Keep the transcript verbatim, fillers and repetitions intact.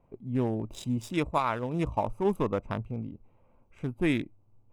有体系化、容易好搜索的产品里是最